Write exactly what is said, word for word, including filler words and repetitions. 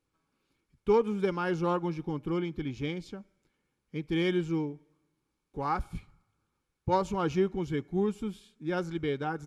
Todos os demais órgãos de controle e inteligência, entre eles o COAF, possam agir com os recursos e as liberdades